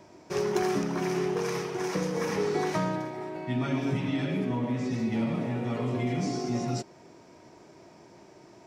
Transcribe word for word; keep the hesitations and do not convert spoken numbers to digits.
In my opinion, Lord is India and God is